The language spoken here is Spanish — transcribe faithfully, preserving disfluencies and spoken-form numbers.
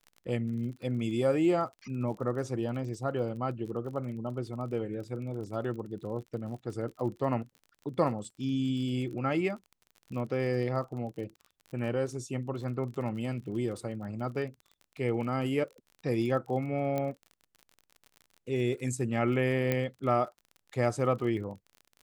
En, en mi día a día no creo que sería necesario. Además, yo creo que para ninguna persona debería ser necesario porque todos tenemos que ser autónomos, autónomos. Y una I A no te deja como que tener ese cien por ciento de autonomía en tu vida. O sea, imagínate que una I A te diga cómo eh, enseñarle la, qué hacer a tu hijo.